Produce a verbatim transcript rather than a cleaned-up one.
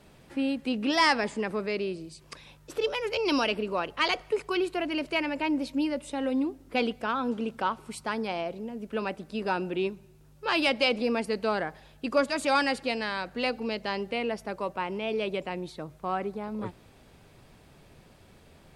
Φι, την κλάβα σου να φοβερίζεις. Στριμμένος δεν είναι μωρέ Γρηγόρη, αλλά τι του έχει κολλήσει τώρα τελευταία να με κάνει δεσμίδα του σαλονιού? Γαλλικά, αγγλικά, φουστάνια έρινα, διπλωματική γαμπρή. Μα για τέτοια είμαστε τώρα. εικοστός αιώνας και να πλέκουμε τα αντέλα στα κοπανέλια για τα μισοφόρια μας.